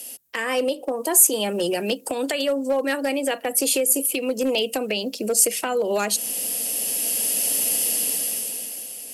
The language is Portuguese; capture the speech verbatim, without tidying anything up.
Ai, me conta sim, amiga. Me conta e eu vou me organizar pra assistir esse filme de Ney também que você falou. Acho